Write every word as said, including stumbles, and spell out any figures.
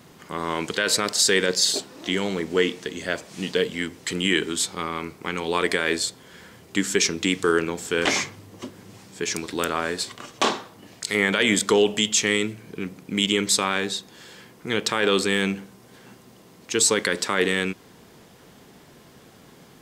Um, but that's not to say that's the only weight that you have that you can use. Um, I know a lot of guys do fish them deeper, and they'll fish fish them with lead eyes. And I use gold bead chain, medium size. I'm going to tie those in just like I tied in